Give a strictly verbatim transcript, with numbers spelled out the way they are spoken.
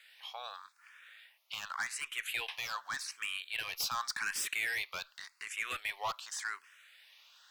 home. And I think if you'll bear with me, you know, it sounds kind of scary, but if you let me walk you through